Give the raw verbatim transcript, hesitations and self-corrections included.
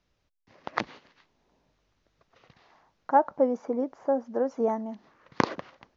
как повеселиться с друзьями